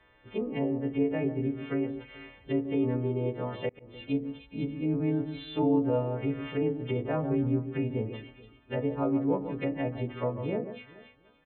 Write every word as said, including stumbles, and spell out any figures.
and the data is refreshed, let's say in a minute or second, it, it, it will show the refreshed data when you present it. That is how it works. You can exit from here